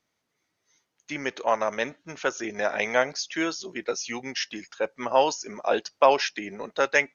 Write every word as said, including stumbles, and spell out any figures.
Die mit Ornamenten versehene Eingangstür sowie das Jugendstil-Treppenhaus im Altbau stehen unter Denkmalschutz.